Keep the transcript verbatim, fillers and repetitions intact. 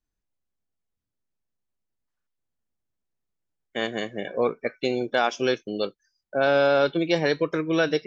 হ্যাঁ হ্যাঁ হ্যাঁ, ওর অ্যাক্টিংটা আসলে সুন্দর। আহ, তুমি কি হ্যারি পটার গুলা দেখে?